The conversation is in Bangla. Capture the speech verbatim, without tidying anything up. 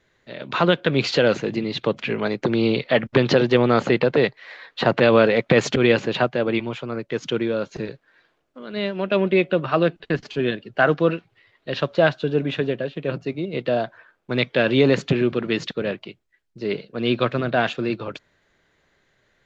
আহ, ভালো একটা মিক্সচার আছে জিনিসপত্রের, মানে তুমি অ্যাডভেঞ্চার যেমন আছে এটাতে, সাথে আবার একটা স্টোরি আছে, সাথে আবার ইমোশনাল একটা স্টোরিও আছে। মানে মোটামুটি একটা ভালো একটা স্টোরি আর কি। তার উপর আহ, সবচেয়ে আশ্চর্যের বিষয় যেটা, সেটা হচ্ছে কি এটা মানে একটা রিয়েল স্টোরির উপর বেসড করে আর কি, যে মানে এই ঘটনাটা আসলেই ঘটছে।